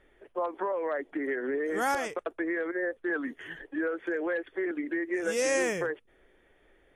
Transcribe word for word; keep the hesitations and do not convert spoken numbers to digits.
My bro right there, man. Right. Shout out to him, man, Philly. You know what I'm saying? West Philly, nigga. That's yeah.